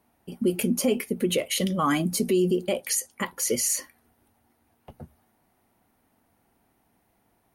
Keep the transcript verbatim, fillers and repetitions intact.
we can take the projection line to be the x-axis.